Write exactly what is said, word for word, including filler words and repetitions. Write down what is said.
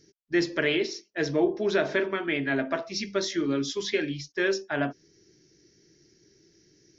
Després es va oposar fermament a la participació dels socialistes a la política.